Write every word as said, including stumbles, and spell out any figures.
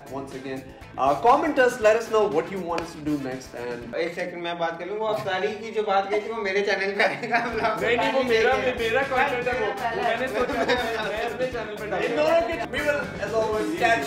Once again, uh, comment us, let us know what you want us to do next. And एक second मैं बात कर लूँ, वो अफ्तारी की जो बात कही थी वो मेरे चैनल पे आएगा। नहीं नहीं वो मेरा मेरा कंटेंट है, वो मैंने सोचा मैं अपने चैनल पे डालूंगा। We will, as always, catch